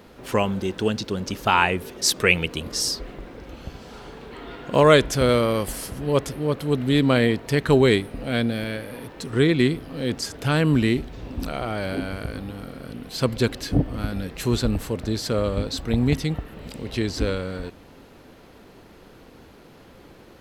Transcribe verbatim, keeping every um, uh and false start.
from the twenty twenty-five spring meetings? All right. Uh, what what would be my takeaway? And uh, it really, it's timely uh, subject and chosen for this uh, spring meeting, which is. Uh,